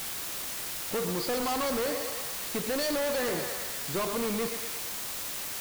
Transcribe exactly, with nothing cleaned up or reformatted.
खुद मुसलमानों में कितने लोग हैं जो अपनी